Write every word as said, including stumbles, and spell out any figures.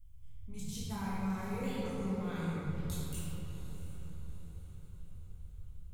miccitare mare e dormire.